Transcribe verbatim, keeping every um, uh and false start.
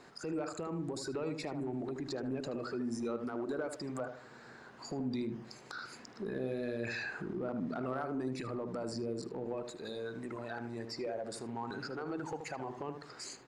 خیلی وقتا هم با صدای کمی اون موقع که جمعیت حالا خیلی زیاد نبوده رفتیم و خوندیم و علیرغم اینکه حالا بعضی از اوقات نیروهای امنیتی عربستان مانع شدن، ولی خب کماکان